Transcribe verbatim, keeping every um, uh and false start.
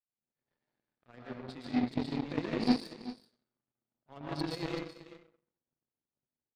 I know teaching, teaching things on this day